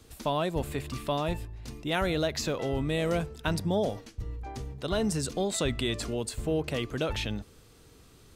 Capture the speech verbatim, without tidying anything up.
five or fifty-five, the Arri Alexa or mirror, and more. The lens is also geared towards four K production.